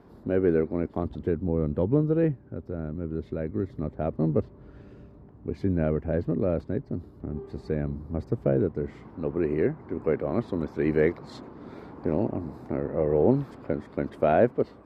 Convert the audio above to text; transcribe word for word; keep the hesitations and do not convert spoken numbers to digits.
maybe they're going to concentrate more on Dublin today. That uh, maybe the slag route's not happening, but we've seen the advertisement last night, and, and to say I'm mystified that there's nobody here, to be quite honest. Only three vehicles, you know, and our, our own, counts, counts five, but